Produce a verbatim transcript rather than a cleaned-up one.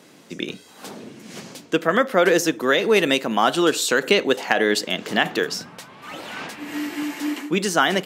P C B. The Permaproto is a great way to make a modular circuit with headers and connectors. We designed the